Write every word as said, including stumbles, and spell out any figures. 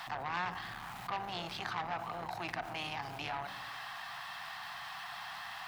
แต่ว่าก็มีที่เขาแบบเออคุยกับเมย์อย่างเดียว